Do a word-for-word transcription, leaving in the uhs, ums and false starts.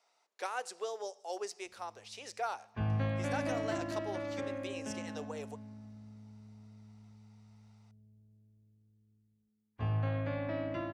God's will will always be accomplished. He's God. He's not going to let a couple of human beings get in the way of what